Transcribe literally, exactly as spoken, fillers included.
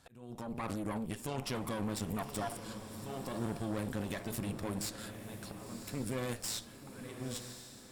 It all gone badly wrong. You thought Joe Gomez had knocked off. You thought that Liverpool weren't going to get the three points. And then Clement converts. And it was